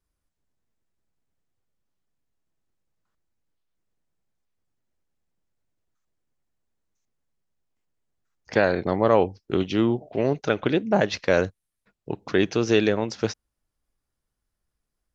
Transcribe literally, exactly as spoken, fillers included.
Cara, na moral, eu digo com tranquilidade, cara. O Kratos, ele é um dos